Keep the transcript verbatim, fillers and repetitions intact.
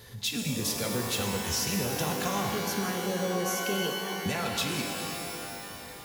Judy discovered Chumba Casino dot com. It's my little escape. Now Judy